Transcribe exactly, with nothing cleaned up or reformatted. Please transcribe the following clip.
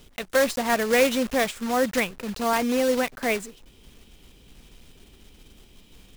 At first I had a raging thirst for more drink until I nearly went crazy.